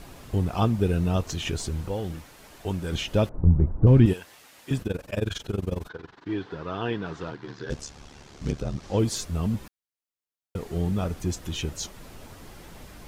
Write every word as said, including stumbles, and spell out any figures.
und andere nazische Symbolen und der Stadt von Victoria ist der erste, welcher führt rein als ein Gesetz mit einem Ausnahme und artistischer Zug.